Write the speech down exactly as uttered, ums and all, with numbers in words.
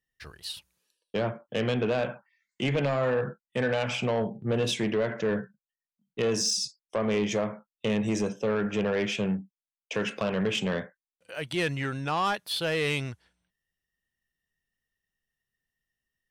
centuries. Yeah, amen to that. Even our international ministry director is from Asia, and he's a third generation church planter missionary. Again, you're not saying